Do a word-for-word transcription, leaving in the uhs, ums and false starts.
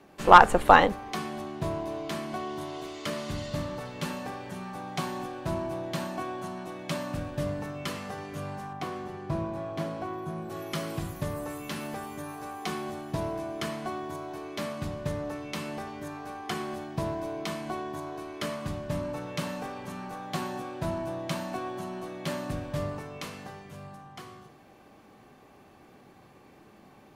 It's lots of fun.